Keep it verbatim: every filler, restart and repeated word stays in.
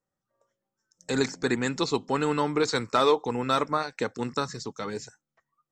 El experimento supone un hombre sentado con un arma que apunta hacia su cabeza.